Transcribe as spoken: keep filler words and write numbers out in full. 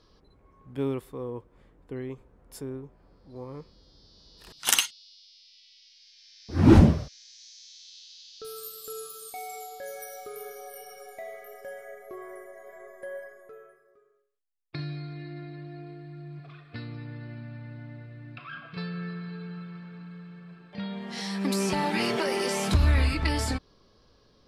Beautiful. Three, two, one. I'm sorry, but your story isn't